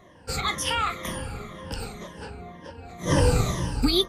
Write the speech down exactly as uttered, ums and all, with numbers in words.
Attack! We